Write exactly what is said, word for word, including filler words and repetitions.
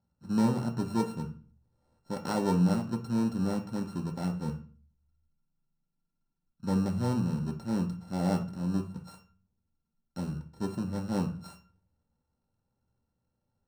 no opposition, for I will not return to my country without him. Then the handmaid returned to call out Talitha, and kissing her hands,